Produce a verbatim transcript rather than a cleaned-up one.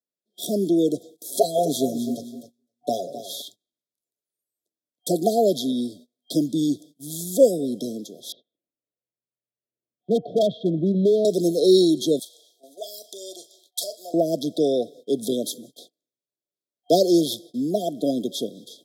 hundred thousand dollars. Technology can be very dangerous. No question, we live in an age of rapid technological advancement. That is not going to change.